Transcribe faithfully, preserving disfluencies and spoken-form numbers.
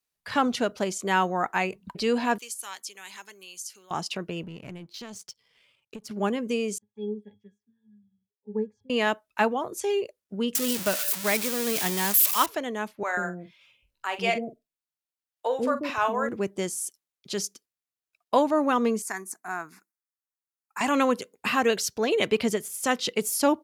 come to a place now where I do have these thoughts. You know, I have a niece who lost her baby, and it just, it's one of these things that just wakes me up. I won't say weekly, but regularly enough, often enough where mm. I get overpowered with this just overwhelming sense of, I don't know what to, how to explain it, because it's such, it's so